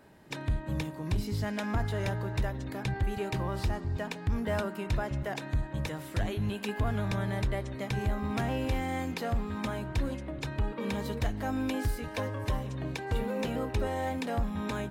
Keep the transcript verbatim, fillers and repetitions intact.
Nimekumisi sana macho ya kutaka video call sata muda ukipata nitafurahi nikikuona mwana dada. You're my angel, my queen, unachotaka mimi sikatai, juu ni upendo my